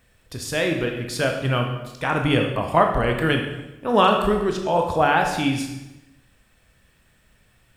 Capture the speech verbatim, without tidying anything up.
to say, but except, you know, it's got to be a, a heartbreaker. And, you know, Lon Kruger's all class. He's